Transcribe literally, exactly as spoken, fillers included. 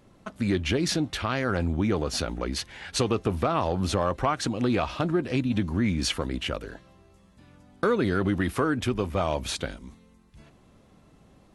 the adjacent tire and wheel assemblies so that the valves are approximately one hundred eighty degrees from each other. Earlier, we referred to the valve stem.